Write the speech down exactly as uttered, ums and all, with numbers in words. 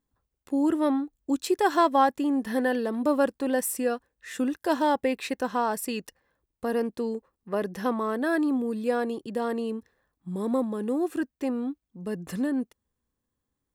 पूर्वम् उचितः वातीन्धनलम्बवर्तुलस्य शुल्कः अपेक्षितः आसीत्, परन्तु वर्धमानानि मूल्यानि इदानीं मम मनोवृत्तिं बध्नन्ति।